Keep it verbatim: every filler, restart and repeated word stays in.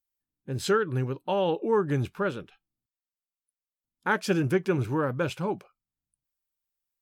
and certainly with all organs present. Accident victims were our best hope.